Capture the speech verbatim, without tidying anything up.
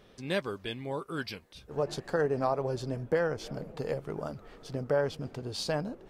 never been more urgent. What's occurred in Ottawa is an embarrassment to everyone. It's an embarrassment to the Senate.